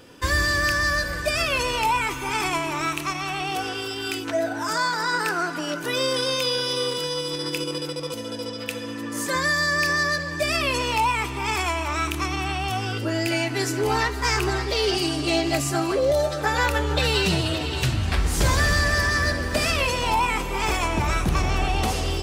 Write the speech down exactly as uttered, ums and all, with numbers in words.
One family in a sweet harmony.